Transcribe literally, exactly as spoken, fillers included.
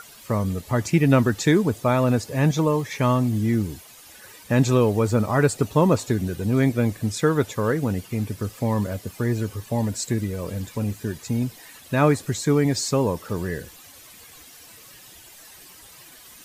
from the Partita number two with violinist Angelo Xiang Yu. Angelo was an artist diploma student at the New England Conservatory when he came to perform at the Fraser Performance Studio in twenty thirteen. Now he's pursuing a solo career.